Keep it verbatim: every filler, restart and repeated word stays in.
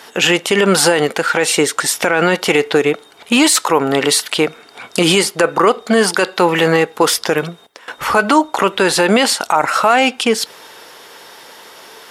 жителям занятых российской стороной территорий. Есть скромные листки, есть добротно изготовленные постеры. В ходу крутой замес архаики с